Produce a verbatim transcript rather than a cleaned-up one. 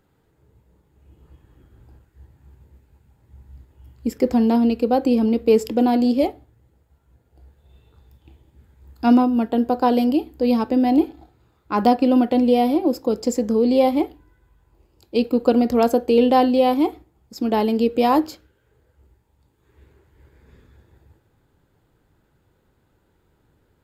इसके ठंडा होने के बाद ये हमने पेस्ट बना ली है। अब हम मटन पका लेंगे। तो यहाँ पे मैंने आधा किलो मटन लिया है, उसको अच्छे से धो लिया है। एक कुकर में थोड़ा सा तेल डाल लिया है, उसमें डालेंगे प्याज,